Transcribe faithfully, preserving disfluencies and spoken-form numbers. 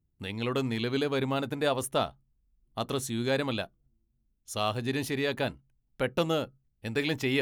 നിങ്ങളുടെ നിലവിലെ വരുമാനത്തിന്റെ അവസ്ഥ അത്ര സ്വീകാര്യമല്ല. സാഹചര്യം ശരിയാക്കാൻ പെട്ടെന്ന് എന്തെങ്കിലും ചെയ്യ്!